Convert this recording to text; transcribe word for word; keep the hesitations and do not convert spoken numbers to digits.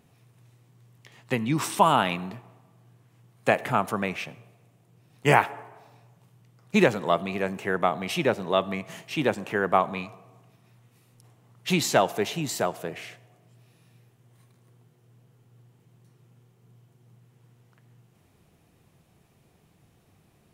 then you find that confirmation. Yeah, he doesn't love me. He doesn't care about me. She doesn't love me. She doesn't care about me. She's selfish. He's selfish.